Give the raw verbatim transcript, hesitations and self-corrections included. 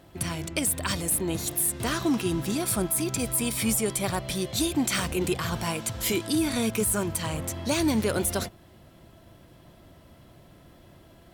Ist alles nichts. Darum gehen wir von C T C Physiotherapie jeden Tag in die Arbeit. Für Ihre Gesundheit. Lernen wir uns doch